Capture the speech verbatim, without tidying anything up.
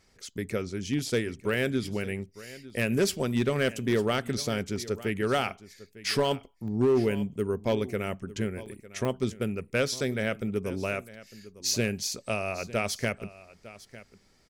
because, as you say, his brand is winning. And this one, you don't have to be a rocket scientist to figure out. Trump ruined the Republican opportunity. Trump has been the best thing to happen to the left since uh, Das Kapital.